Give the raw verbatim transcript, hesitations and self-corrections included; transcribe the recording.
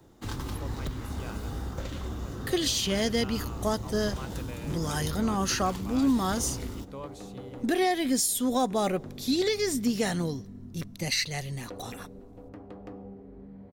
Килшә дә бик каты. Булай гына ашап булмас. Берәрегез суга барып килегез дигән ул, иптәшләренә карап.